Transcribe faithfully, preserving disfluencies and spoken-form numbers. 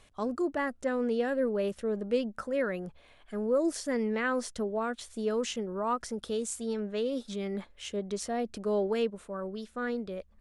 I'll go back down the other way through the big clearing, and we'll send Mouse to watch the ocean rocks in case the invasion should decide to go away before we find it.